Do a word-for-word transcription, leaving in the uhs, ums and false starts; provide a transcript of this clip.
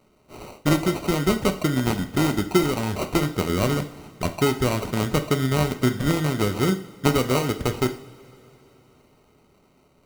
Une question d'intercommunalité et de cohérence territoriale, la coopération intercommunale est bien engagée, mais d'abord les préfets